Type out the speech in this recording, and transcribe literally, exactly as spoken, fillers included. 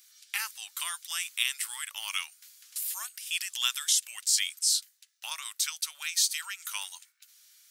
Apple CarPlay Android Auto, front heated leather sports seats, auto tilt-away steering column,